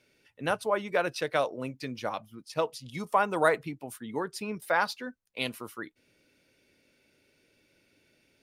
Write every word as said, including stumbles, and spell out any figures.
And that's why you got to check out LinkedIn Jobs, which helps you find the right people for your team faster and for free.